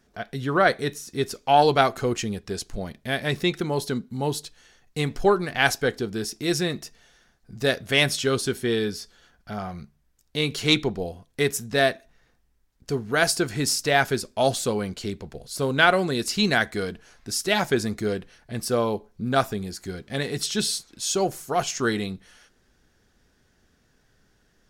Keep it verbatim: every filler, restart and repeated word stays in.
Uh, you're right. It's it's all about coaching at this point. And I think the most most important aspect of this isn't that Vance Joseph is um, incapable. It's that the rest of his staff is also incapable. So not only is he not good, the staff isn't good, and so nothing is good. And it's just so frustrating.